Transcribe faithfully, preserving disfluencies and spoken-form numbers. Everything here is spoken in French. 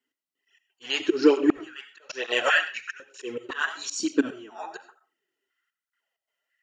Il est aujourd'hui directeur général du club féminin Issy Paris Hand.